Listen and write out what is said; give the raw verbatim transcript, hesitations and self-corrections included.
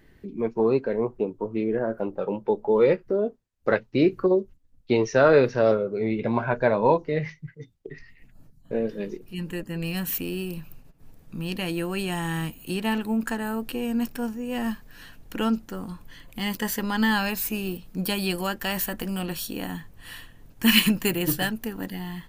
Me puedo dedicar en mis tiempos libres a cantar un poco esto, practico, quién sabe, o sea, ir más a karaoke. Eh, Qué entretenido, sí. Mira, yo voy a ir a algún karaoke en estos días pronto, en esta semana, a ver si ya llegó acá esa tecnología tan interesante para,